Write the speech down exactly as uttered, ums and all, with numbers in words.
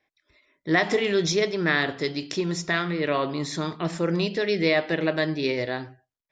La trilogia di Marte di Kim Stanley Robinson ha fornito l'idea per la bandiera.